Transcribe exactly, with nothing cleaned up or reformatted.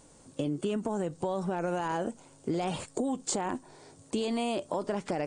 en tiempos de posverdad, la escucha tiene otras características.